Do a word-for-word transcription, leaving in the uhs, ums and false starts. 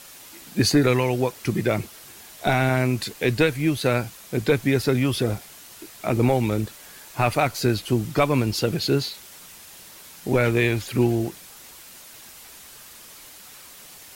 there's still a lot of work to be done. And a deaf user, a deaf B S L user at the moment, have access to government services where they, through